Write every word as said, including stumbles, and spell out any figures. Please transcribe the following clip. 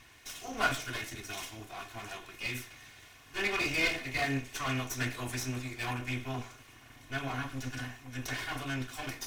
almost related example that I can't help but give. Anybody here, again, trying not to make it obvious and looking at the older people, know what happened to the, the de Havilland Comet?